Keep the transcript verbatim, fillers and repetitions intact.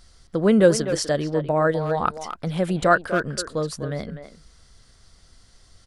The windows of the study were barred and locked, and heavy dark curtains closed them in.